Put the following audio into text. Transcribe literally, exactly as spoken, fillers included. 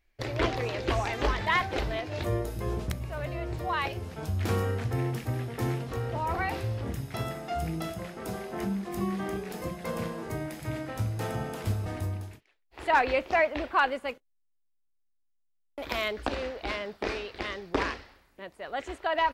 Three and four, and want that to lift. So we do it twice. Forward. So your third, we call this like and two and three and one. That's it. Let's just go that